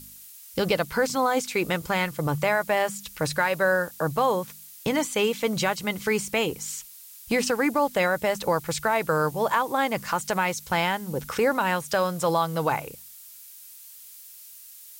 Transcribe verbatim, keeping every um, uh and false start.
You'll get a personalized treatment plan from a therapist, prescriber, or both in a safe and judgment-free space. Your Cerebral therapist or prescriber will outline a customized plan with clear milestones along the way.